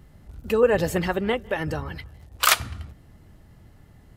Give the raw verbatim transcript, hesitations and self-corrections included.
Goda doesn't have a neckband on.